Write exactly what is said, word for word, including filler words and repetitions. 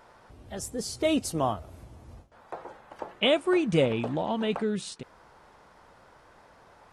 as the state's model. Every day, lawmakers stand